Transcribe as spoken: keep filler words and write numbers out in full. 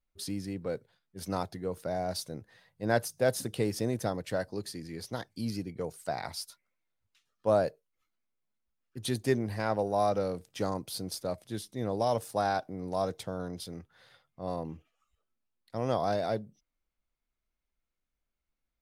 looks easy, but it's not to go fast. And, and that's, that's the case. Anytime a track looks easy, it's not easy to go fast, but it just didn't have a lot of jumps and stuff. Just, you know, a lot of flat and a lot of turns. And, um, I don't know. I, I,